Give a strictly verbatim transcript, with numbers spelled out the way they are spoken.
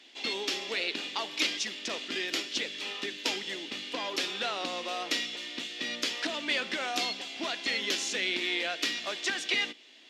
Go away, I'll get you, tough little chick, before you fall in love. Uh, come here, girl, what do you say? Uh, just get